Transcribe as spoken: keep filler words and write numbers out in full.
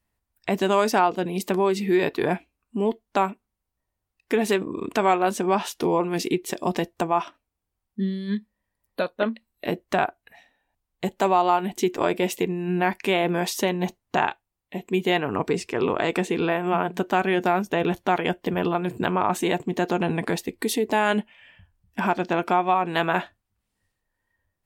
että toisaalta niistä voisi hyötyä, mutta kyllä se tavallaan se vastuu on myös itse otettava. Mm, totta. Että, että tavallaan että sit oikeasti näkee myös sen, että, että miten on opiskellut, eikä silleen vaan, että tarjotaan teille tarjottimella nyt nämä asiat, mitä todennäköisesti kysytään, ja harjoitelkaa vaan nämä.